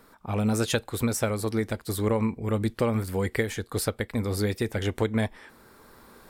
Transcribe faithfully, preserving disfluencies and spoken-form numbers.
ale na začiatku sme sa rozhodli takto s Úrom urobiť to len v dvojke, všetko sa pekne dozviete, takže poďme